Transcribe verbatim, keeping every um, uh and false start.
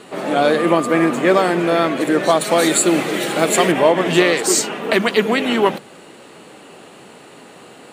You know, everyone's been in together, and um, if you're a past player, you still have some involvement. Yes, so and, and when you were